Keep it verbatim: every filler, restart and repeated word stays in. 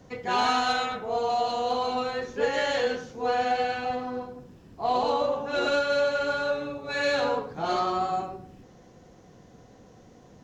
Our voices swell, oh, who will come?